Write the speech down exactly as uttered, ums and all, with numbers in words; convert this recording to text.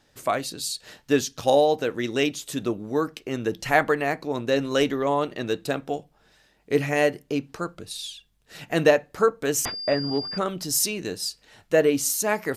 sacrifices. This call that relates to the work in the tabernacle and then later on in the temple, it had a purpose. And that purpose, and we'll come to see this, that a sacrifice